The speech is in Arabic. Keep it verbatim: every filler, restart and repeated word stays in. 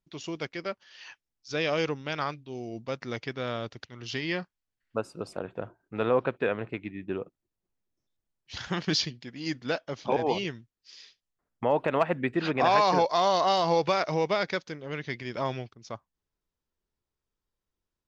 سودا كده، زي ايرون مان، عنده بدلة كده تكنولوجية. بس بس عرفتها، ده اللي هو كابتن امريكا الجديد دلوقتي. مش الجديد، لا، في هو القديم. ما هو كان واحد بيطير بجناحات اه هو كده. اه اه هو بقى هو بقى كابتن امريكا الجديد، اه ممكن صح.